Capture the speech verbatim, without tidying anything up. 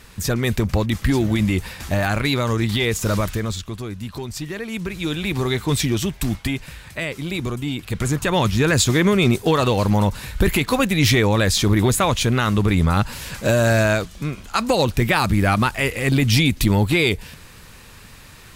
inizialmente un po' di più, quindi eh, arrivano richieste da parte dei nostri ascoltatori di consigliare libri. Io il libro che consiglio su tutti è il libro di, che presentiamo oggi, di Alessio Cremonini, Ora dormono, perché come ti dicevo Alessio, come stavo accennando prima, eh, a volte capita, ma è, è legittimo che